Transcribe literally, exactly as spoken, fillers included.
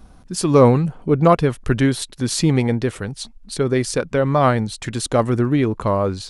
This alone would not have produced the seeming indifference, so they set their minds to discover the real cause.